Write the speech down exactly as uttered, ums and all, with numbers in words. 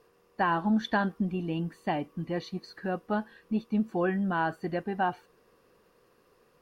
Darum standen die Längsseiten der Schiffskörper nicht im vollen Maße der Bewaffnung.